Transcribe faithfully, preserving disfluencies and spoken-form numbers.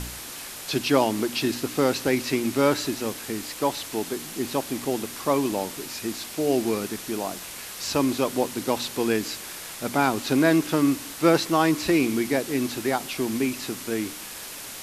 to John, which is the first eighteen verses of his gospel, but it's often called the prologue. It's his foreword, if you like, sums up what the gospel is about. And then from verse nineteen, we get into the actual meat of the